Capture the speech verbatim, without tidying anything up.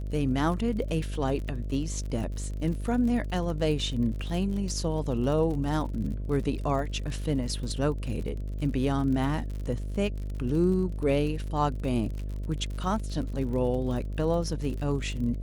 They mounted a flight of these steps, and from their elevation plainly saw the low mountain where the Arch of Phinis was located, and beyond that the thick blue-gray fog bank, which constantly roll like billows of the ocean